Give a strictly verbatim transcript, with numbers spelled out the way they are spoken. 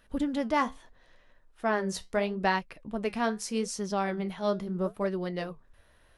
Put him to death! Franz sprang back, but the Count seized his arm and held him before the window.